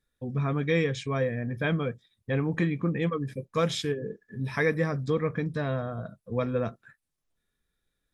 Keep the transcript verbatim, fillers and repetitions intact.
وبهمجية شوية يعني، فاهم؟ يعني ممكن يكون ايه، ما بيفكرش الحاجة دي هتضرك انت ولا لا.